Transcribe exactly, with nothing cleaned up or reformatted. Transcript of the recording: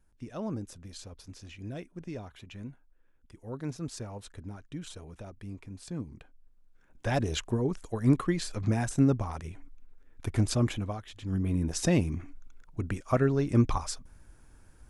The elements of these substances unite with the oxygen. The organs themselves could not do so without being consumed. That is, growth or increase of mass in the body, the consumption of oxygen remaining the same, would be utterly impossible.